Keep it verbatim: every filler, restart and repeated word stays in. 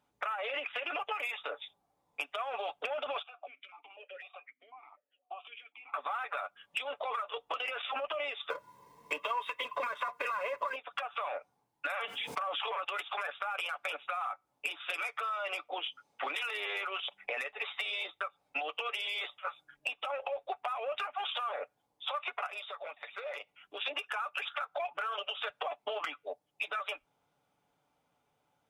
para eles serem motoristas. Então, quando você contrata um motorista de fora, você já tira a vaga de um cobrador que poderia ser um motorista. Então, você tem que começar pela requalificação, né? Para os cobradores começarem a pensar em ser mecânicos, funileiros, eletricistas, motoristas. Então, ocupar outra função. Só que para isso acontecer, o sindicato está cobrando do setor público e das empresas